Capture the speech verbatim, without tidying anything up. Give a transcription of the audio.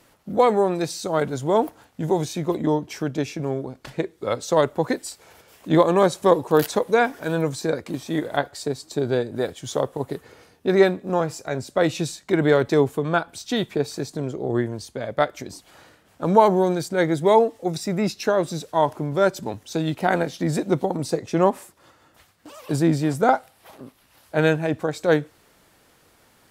While we're on this side as well, you've obviously got your traditional hip uh, side pockets. You've got a nice Velcro top there, and then obviously that gives you access to the, the actual side pocket. Yet again, nice and spacious, going to be ideal for maps, G P S systems, or even spare batteries. And while we're on this leg as well, obviously these trousers are convertible, so you can actually zip the bottom section off, as easy as that, and then hey presto,